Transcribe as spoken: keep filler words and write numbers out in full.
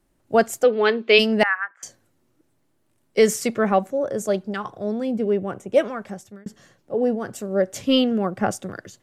what's the one thing that is super helpful is like not only do we want to get more customers, but we want to retain more customers.